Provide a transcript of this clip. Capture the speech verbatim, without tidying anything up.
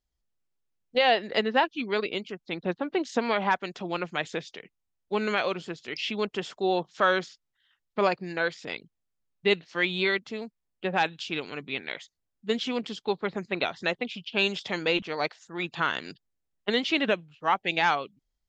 Yeah, and and it's actually really interesting because something similar happened to one of my sisters. One of my older sisters. She went to school first for like nursing, did for a year or two, decided she didn't want to be a nurse. Then she went to school for something else, and I think she changed her major like three times. And then she ended up dropping out